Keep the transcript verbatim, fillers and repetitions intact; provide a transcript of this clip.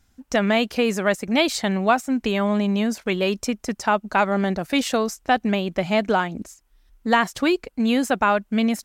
The May Kay's resignation wasn't the only news related to top government officials that made the headlines. Last week, news about Minister